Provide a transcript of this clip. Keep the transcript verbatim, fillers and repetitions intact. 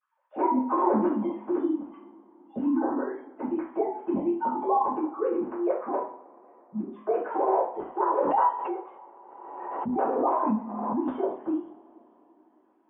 can only deceive. E-commerce to be stepped into the unlawful vehicle, which they call the salad basket. Never mind, we shall see.